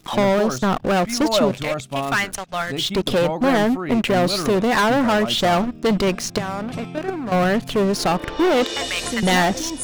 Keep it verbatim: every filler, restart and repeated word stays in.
Paul is not well situated. He finds a large decayed limb and drills through the outer hard shell, then digs down a little more through the soft wood and makes a nest.